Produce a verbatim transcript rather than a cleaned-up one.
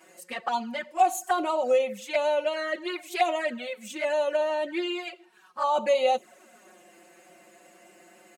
Z panny postanęły w zieleni, w zieleni, w zieleni, aby je